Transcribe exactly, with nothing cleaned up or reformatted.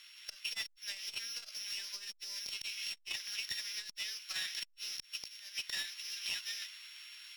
naririmba umuyobozi wungirije muri kaminuza y'u Rwanda ushinzwe igenamigambi n'imiyoborere